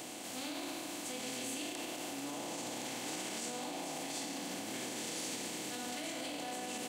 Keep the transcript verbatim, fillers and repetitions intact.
C'est difficile? Non. Non. Un peu, oui, parce que